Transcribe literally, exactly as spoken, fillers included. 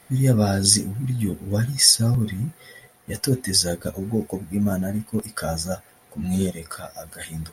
buriya bazi uburyo uwari Sawuli yatotezaga ubwoko bw'Imana ariko ikaza kumwiyereka agahinduka